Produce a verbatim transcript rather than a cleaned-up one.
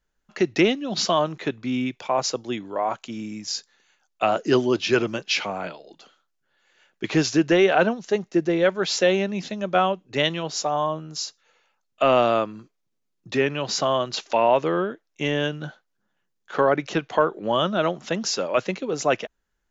Could Daniel-san could be possibly Rocky's uh, illegitimate child? Because did they, I don't think, did they ever say anything about Daniel-san's, um, Daniel-san's father in Karate Kid Part one? I don't think so. I think it was like